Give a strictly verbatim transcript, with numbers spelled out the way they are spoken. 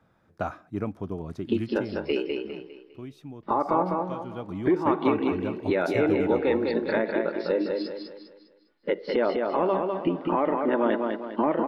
이런 보도가 어제 일제히 도이치모터 pyhakirjat ja elinkokemusten rääkivad sellest, et sealt alati hargnevaid,